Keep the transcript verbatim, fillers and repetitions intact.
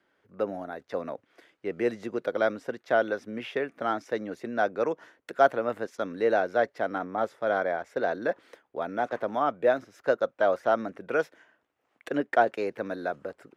በመሆናቸው ነው። የቤልጂኩ ጠቅላይ ሚኒስትር ቻርልስ ሚሼል ትናንት ሰኞ ሲናገሩ ጥቃት ለመፈጸም ሌላ ዛቻና ማስፈራሪያ ስላለ ዋና ከተማዋ ቢያንስ እስከ ቀጣዩ ሳምንት ድረስ ጥንቃቄ የተመላበት